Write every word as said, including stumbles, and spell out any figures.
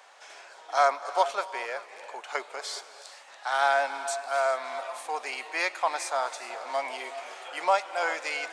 Um, a bottle of beer called Hopus, and um, for the beer connoisseur among you, you might know the